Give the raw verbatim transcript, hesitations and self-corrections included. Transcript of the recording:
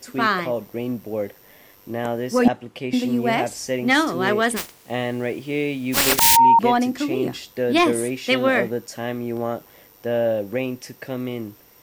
tweet Five. called Rainboard. Now this Were application you have settings no, to I it, wasn't. And right here you basically get Born to change the yes, duration of the time you want the rain to come in.